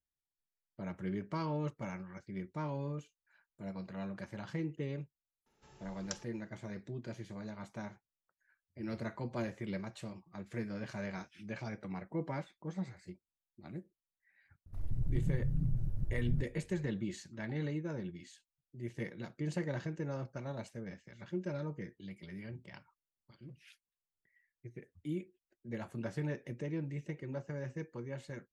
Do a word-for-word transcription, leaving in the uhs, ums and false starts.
Para prohibir pagos, para no recibir pagos, para controlar lo que hace la gente, para cuando esté en una casa de putas y se vaya a gastar en otra copa, decirle, macho, Alfredo, deja de, deja de tomar copas, cosas así, ¿vale? Dice, el de, este es del B I S, Daniel Eida del B I S. Dice, la, piensa que la gente no adoptará las C B D Cs, la gente hará lo que le, que le digan que haga, ¿vale? Dice, y de la Fundación Ethereum dice que una C B D C podría ser